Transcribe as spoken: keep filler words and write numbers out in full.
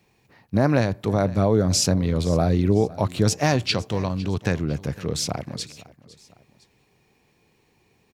Nem lehet továbbá olyan személy az aláíró, aki az elcsatolandó területekről származik.